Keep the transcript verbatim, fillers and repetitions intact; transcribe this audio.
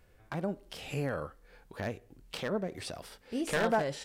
I don't care. Okay, care about yourself. Be care selfish.